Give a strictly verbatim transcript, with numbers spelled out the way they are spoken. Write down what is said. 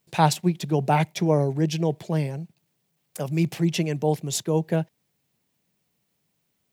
past week to go back to our original plan of me preaching in both Muskoka